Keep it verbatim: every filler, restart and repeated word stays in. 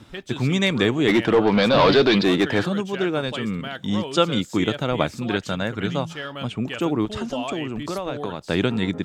국민의힘 내부 얘기 들어보면 어제도 이제 이게 대선 후보들 간에 좀 이점이 있고 이렇다라고 말씀드렸잖아요. 그래서 아마 전국적으로 찬성 쪽으로 좀 끌어갈 것 같다 이런 얘기들이